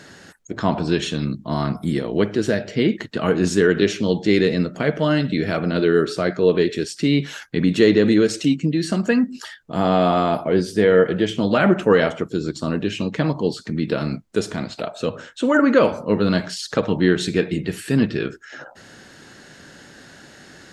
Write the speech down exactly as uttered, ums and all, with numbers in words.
the composition on E O. What does that take? Is there additional data in the pipeline? Do you have another cycle of H S T? Maybe J W S T can do something. Uh, is there additional laboratory astrophysics on additional chemicals that can be done? This kind of stuff. So, so where do we go over the next couple of years to get a definitive